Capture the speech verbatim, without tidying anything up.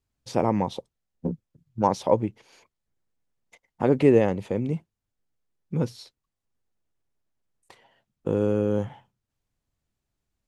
العب مع ص- مع اصحابي، حاجه كده يعني، فاهمني؟ بس. أه